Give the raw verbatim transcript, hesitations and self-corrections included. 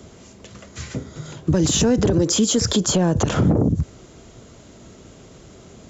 большой драматический театр